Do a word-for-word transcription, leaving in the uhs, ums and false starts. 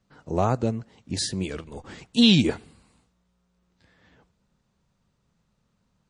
Ладан и Смирну. И